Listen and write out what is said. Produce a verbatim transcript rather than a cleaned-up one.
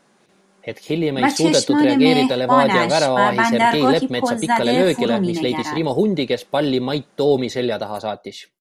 Hetk hiljem ei suudetud reageerida Levadia väravahi Sergei Leppmetsa pikkale löögile, mis leidis Rimo Hundi, kes palli Mait Toomi selja taha saatis.